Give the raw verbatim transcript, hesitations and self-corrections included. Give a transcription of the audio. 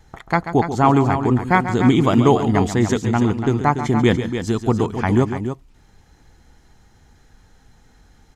các cuộc giao lưu hải quân khác giữa Mỹ và Ấn Độ nhằm xây dựng năng lực tương tác trên biển giữa quân đội hai nước.